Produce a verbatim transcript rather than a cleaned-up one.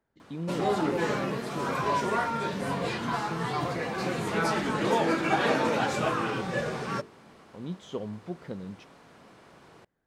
因为你总不可能